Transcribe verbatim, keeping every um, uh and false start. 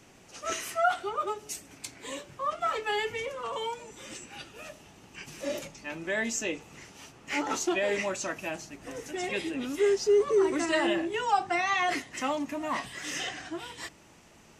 Oh, my baby home. I'm very safe. It's very more sarcastic though. That's a good thing. Oh Where's God. Dad at? You are bad. Tell him to come out.